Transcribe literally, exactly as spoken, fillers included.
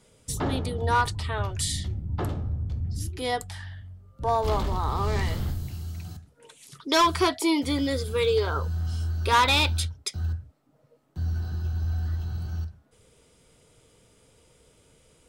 They do not count. Skip. Blah blah blah. Alright. No cutscenes in this video. Got it?